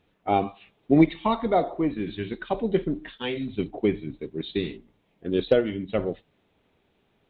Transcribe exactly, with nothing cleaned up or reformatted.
Um, when we talk about quizzes, there's a couple different kinds of quizzes that we're seeing, and there's several, even several